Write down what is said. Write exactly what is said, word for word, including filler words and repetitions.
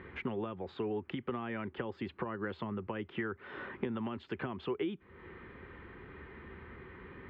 level. So we'll keep an eye on Kelsey's progress on the bike here in the months to come. So eight